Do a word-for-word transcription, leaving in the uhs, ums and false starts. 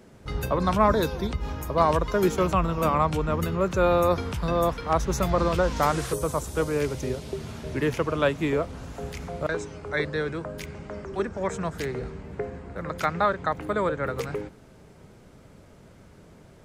അപ്പം നമ്മളവിടെ എത്തി. അപ്പോൾ അവിടുത്തെ വിഷ്വൽസാണ് നിങ്ങൾ കാണാൻ പോകുന്നത്. അപ്പോൾ നിങ്ങൾ ആശ്വാസം പറഞ്ഞ പോലെ ചാനൽ ഇഷ്ടപ്പെട്ട സബ്സ്ക്രൈബ് ചെയ്യുകയൊക്കെ ചെയ്യുക, വീഡിയോ ഇഷ്ടപ്പെട്ട ലൈക്ക് ചെയ്യുക. അതിൻ്റെ ഒരു ഒരു പോർഷൻ ഓഫ് ഏരിയ കണ്ട ഒരു കപ്പൽ പോലെ കിടക്കുന്നത്.